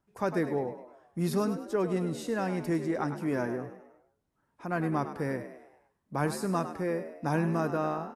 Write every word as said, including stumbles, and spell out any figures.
흑화되고 위선적인 신앙이 되지 않기 위하여 하나님 앞에, 말씀 앞에 날마다